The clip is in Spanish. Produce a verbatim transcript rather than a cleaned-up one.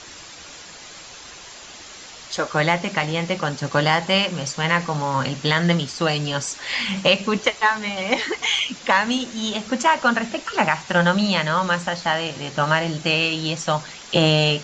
Chocolate caliente con chocolate me suena como el plan de mis sueños. Escúchame, Cami, y escucha, con respecto a la gastronomía, ¿no? Más allá de, de tomar el té y eso, eh,